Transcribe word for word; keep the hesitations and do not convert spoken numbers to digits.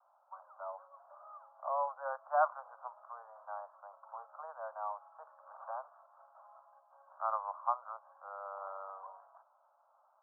myself. Oh, they're capturing some pretty nice thing quickly. They're now sixty percent out of one hundred. Uh,